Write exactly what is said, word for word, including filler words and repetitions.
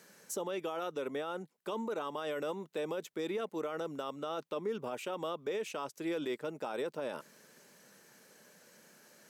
સમયગાળા દરમિયાન કંબ રામાયણમ તેમજ પેરિયા પુરાણમ નામના તમિલ ભાષામાં બે શાસ્ત્રીય લેખન કાર્ય થયા.